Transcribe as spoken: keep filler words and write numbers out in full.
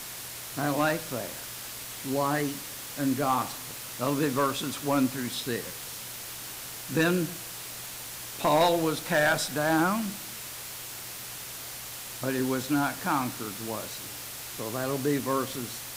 I like that. Light and gospel. That'll be verses one through six. Then Paul was cast down, but he was not conquered, was he? So that'll be verses